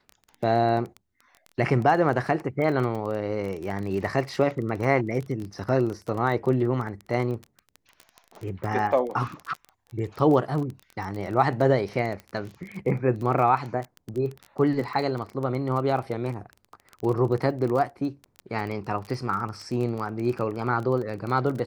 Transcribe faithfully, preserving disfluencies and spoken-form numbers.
ف لكن بعد ما دخلت فعلا ويعني دخلت شويه في المجال، لقيت الذكاء الاصطناعي كل يوم عن التاني بيبقى بيتطور. أق- بيتطور قوي. يعني الواحد بدأ يخاف. طب افرض مرة واحدة جه كل الحاجة اللي مطلوبة مني هو بيعرف يعملها. والروبوتات دلوقتي، يعني انت لو تسمع عن الصين وامريكا والجماعة دول الجماعة دول